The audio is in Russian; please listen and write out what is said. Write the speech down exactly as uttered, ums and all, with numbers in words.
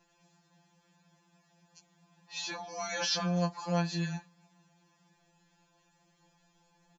Село Ижевск, Абхазия.